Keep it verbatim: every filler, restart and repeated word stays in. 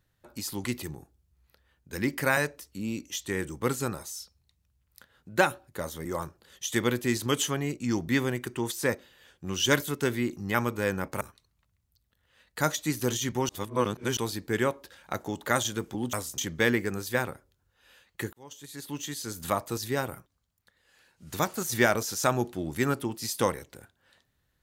и слугите му. Дали краят и ще е добър за нас? Да, казва Йоан, ще бъдете измъчвани и убивани като овце, но жертвата ви няма да е направена. Как ще издържи Божията воля в този период, ако откаже да получи белега на звяра? Какво ще се случи с двата звяра? Двата звяра са само половината от историята.